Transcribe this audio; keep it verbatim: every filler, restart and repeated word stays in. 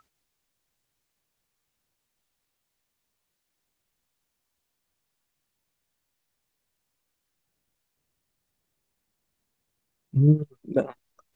Hum, não.